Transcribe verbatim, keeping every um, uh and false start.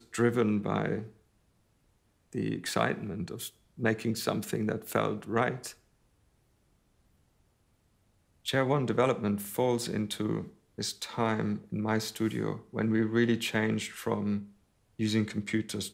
driven by the excitement of making something that felt right. Chair One development falls into this time in my studio when we really changed from using computers